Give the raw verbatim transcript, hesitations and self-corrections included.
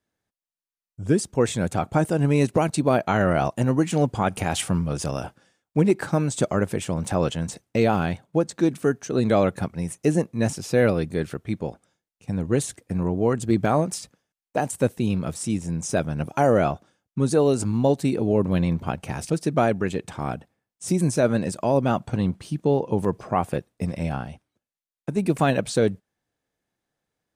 This portion of Talk Python to Me is brought to you by I R L, an original podcast from Mozilla. When it comes to artificial intelligence, A I, what's good for trillion-dollar companies isn't necessarily good for people. Can the risk and rewards be balanced? That's the theme of Season seven of I R L, Mozilla's multi-award-winning podcast hosted by Bridget Todd. Season seven is all about putting people over profit in A I. I think you'll find episode